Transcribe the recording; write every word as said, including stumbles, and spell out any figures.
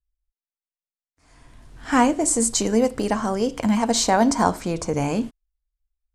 Hi, this is Julie with Be to Halik, and I have a show and tell for you today.